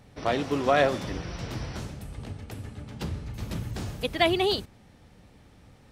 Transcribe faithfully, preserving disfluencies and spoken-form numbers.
File बुलवाया उस दिन। इतना ही नहीं,